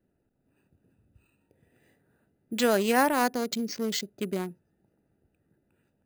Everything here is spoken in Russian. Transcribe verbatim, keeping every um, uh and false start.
джой я рад очень слышать тебя